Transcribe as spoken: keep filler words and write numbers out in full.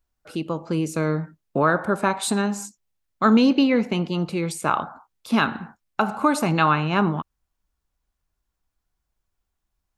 people pleaser or a perfectionist. Or maybe you're thinking to yourself, Kim, of course I know I am one.